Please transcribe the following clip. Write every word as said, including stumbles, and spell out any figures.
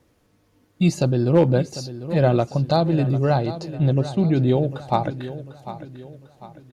Isabel Roberts era la contabile di Wright nello studio di Oak Park.